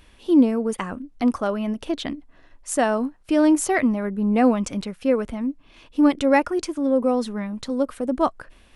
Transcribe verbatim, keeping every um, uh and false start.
he knew was out and Chloe in the kitchen. So, feeling certain there would be no one to interfere with him, he went directly to the little girl's room to look for the book.